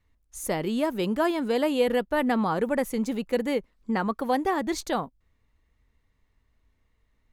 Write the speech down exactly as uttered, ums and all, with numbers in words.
சரியா வெங்காயம் விலை ஏர்றப்ப நம்ம அறுவடை செஞ்சு விக்கிறது நமக்கு வந்த அதிர்ஷ்டம்.